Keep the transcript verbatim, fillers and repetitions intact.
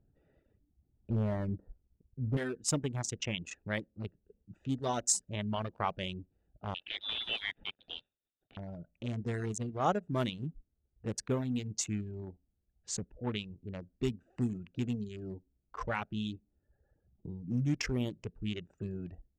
And there something has to change, right? Like feedlots and monocropping. Uh, uh, and there is a lot of money that's going into supporting, you know, big food, giving you crappy, nutrient depleted food